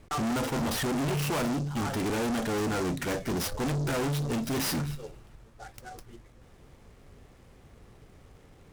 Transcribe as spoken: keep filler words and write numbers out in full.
con una formación inusual integrada en una cadena de caracteres conectados entre sí.